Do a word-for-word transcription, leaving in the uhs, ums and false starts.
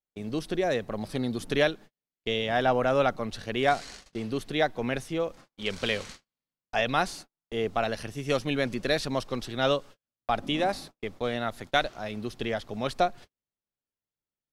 industria, de promoción industrial, que ha elaborado la Consejería de Industria, Comercio y Empleo. Además, eh, para el ejercicio dos mil veintitrés hemos consignado partidas que pueden afectar a industrias como esta,